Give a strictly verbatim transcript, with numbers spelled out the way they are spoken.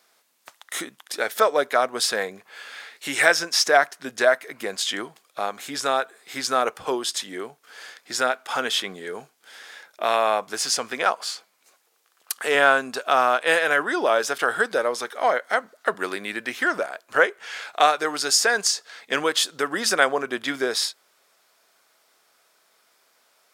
I felt like God was saying, he hasn't stacked the deck against you. Um, he's not he's not opposed to you. He's not punishing you. Uh, this is something else. And, uh, and I realized after I heard that, I was like, oh, I, I really needed to hear that, right? Uh, there was a sense in which the reason I wanted to do this